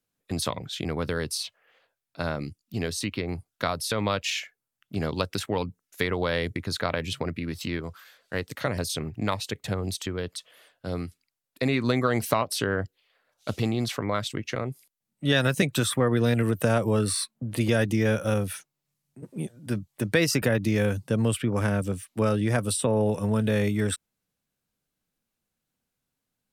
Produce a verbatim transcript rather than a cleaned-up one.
in songs, you know, whether it's, um, you know, seeking God so much, you know, let this world fade away because God, I just want to be with you, right? That kind of has some Gnostic tones to it. Um, any lingering thoughts or opinions from last week, John? Yeah, and I think just where we landed with that was the idea of the the basic idea that most people have of, well, you have a soul and one day you're